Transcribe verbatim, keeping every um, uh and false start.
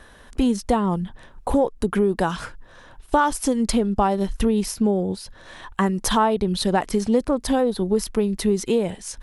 Bees down, caught the Gruagach, fastened him by the three smalls, and tied him so that his little toes were whispering to his ears,